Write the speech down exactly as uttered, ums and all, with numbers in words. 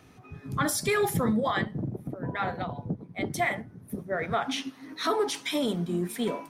On a scale from one, for not at all, and ten, for very much, how much pain do you feel?